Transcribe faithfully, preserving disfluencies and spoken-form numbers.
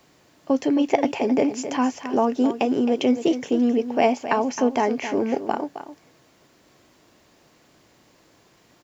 automated attendance task logging and emergency cleaning requests are also done through mobile